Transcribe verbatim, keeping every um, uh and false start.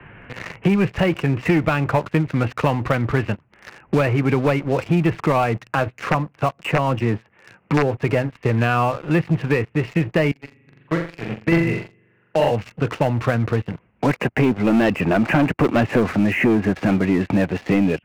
He was taken to Bangkok's infamous Klom Prem prison, where he would await what he described as trumped-up charges brought against him. Now, listen to this. This is David's description of the Klom Prem prison. What do people imagine? I'm trying to put myself in the shoes of somebody who's never seen it.